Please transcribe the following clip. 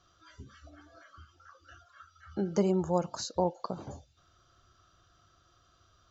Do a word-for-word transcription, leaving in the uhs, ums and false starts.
дримворкс окко